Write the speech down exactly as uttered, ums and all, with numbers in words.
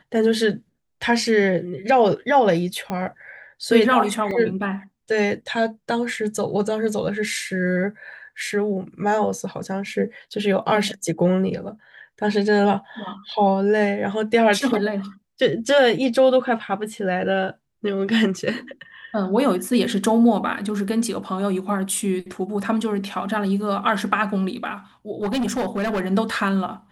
但就是它是绕绕了一圈儿，所对，以当绕了一圈儿，我明时白。对他当时走，我当时走的是十十五 miles，好像是就是有二十嗯，几公里了，当时真的哇，好累，然后第二天是很累的。这这一周都快爬不起来的那种感觉。嗯，我有一次也是周末吧，就是跟几个朋友一块儿去徒步，他们就是挑战了一个二十八公里吧。我我跟你说，我回来我人都瘫了。